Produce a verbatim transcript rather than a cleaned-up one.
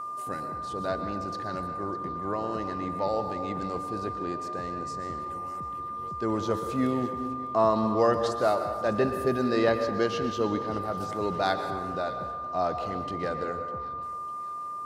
different. So that means it's kind of gr growing and evolving, even though physically it's staying the same. There was a few um, works that, that didn't fit in the exhibition, so we kind of have this little back room that uh, came together.